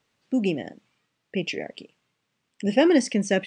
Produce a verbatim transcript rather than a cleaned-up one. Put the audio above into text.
Boogeyman, patriarchy. The feminist conception